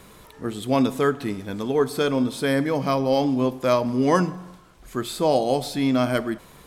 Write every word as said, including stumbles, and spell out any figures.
Verses one to thirteen. And the Lord said unto Samuel, How long wilt thou mourn for Saul, seeing I have re-